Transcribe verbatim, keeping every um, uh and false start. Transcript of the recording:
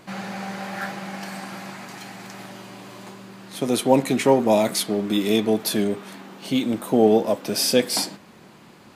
So this one control box will be able to heat and cool up to six